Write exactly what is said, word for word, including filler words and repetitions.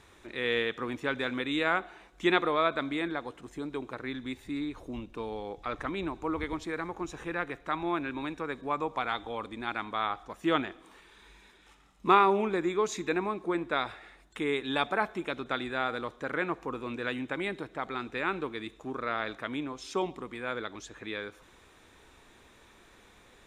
eh, provincial de Almería tiene aprobada también la construcción de un carril bici junto al camino, por lo que consideramos, consejera, que estamos en el momento adecuado para coordinar ambas actuaciones. Más aún, le digo, si tenemos en cuenta que la práctica totalidad de los terrenos por donde el Ayuntamiento está planteando que discurra el camino son propiedad de la Consejería de